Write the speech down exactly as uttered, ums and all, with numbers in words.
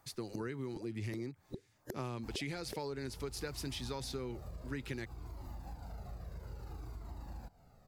Just don't worry, we won't leave you hanging. Um, but she has followed in his footsteps, and she's also reconnected.